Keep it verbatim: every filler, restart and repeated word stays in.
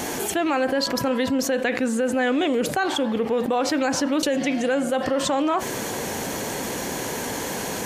Z F E M, ale też postanowiliśmy sobie tak ze znajomymi, już starszą grupą, bo osiemnaście plus, wszędzie, gdzie nas zaproszono.